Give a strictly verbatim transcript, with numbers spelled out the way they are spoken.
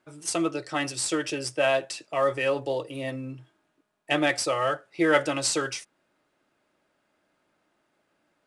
some of the kinds of searches that are available in M X R. Here I've done a search